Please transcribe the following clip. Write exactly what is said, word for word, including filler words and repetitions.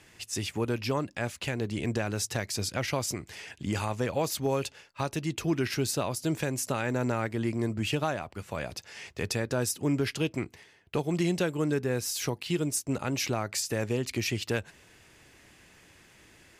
wurde John F. Kennedy in Dallas, Texas, erschossen. Lee Harvey Oswald hatte die Todesschüsse aus dem Fenster einer nahegelegenen Bücherei abgefeuert. Der Täter ist unbestritten. Doch um die Hintergründe des schockierendsten Anschlags der Weltgeschichte